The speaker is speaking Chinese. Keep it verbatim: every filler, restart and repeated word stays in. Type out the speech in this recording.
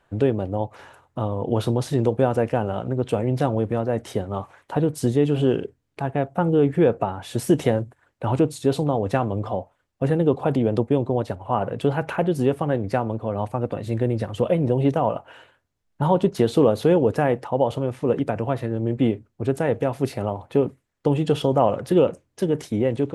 队们哦，呃，我什么事情都不要再干了，那个转运站我也不要再填了，他就直接就是大概半个月吧，十四天，然后就直接送到我家门口，而且那个快递员都不用跟我讲话的，就是他他就直接放在你家门口，然后发个短信跟你讲说，哎，你东西到了，然后就结束了。所以我在淘宝上面付了一百多块钱人民币，我就再也不要付钱了，就东西就收到了，这个这个体验就跟